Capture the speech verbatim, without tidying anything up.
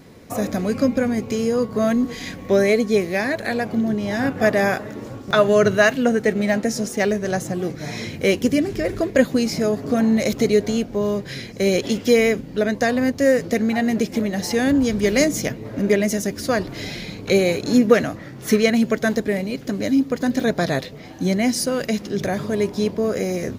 Está muy comprometido con poder llegar a la comunidad para abordar los determinantes sociales de la salud, eh, que tienen que ver con prejuicios, con estereotipos eh, y que lamentablemente terminan en discriminación y en violencia, en violencia sexual. Eh, y bueno, si bien es importante prevenir, también es importante reparar. Y en eso es el trabajo del equipo eh,